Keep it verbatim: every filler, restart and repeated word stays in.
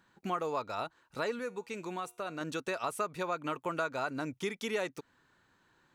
Book ಮಾಡೋವಾಗ railway booking ಗುಮಾಸ್ತ ನನ್ ಜೊತೆ ಅಸಭ್ಯವಾಗ್ ನಡ್ಕೊಂಡಾಗ ನಂಗ್ ಕಿರ್ಕಿರಿ ಆಯ್ತು.